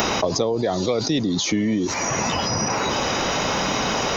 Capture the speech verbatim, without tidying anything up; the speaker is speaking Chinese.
亚洲两个地理区域。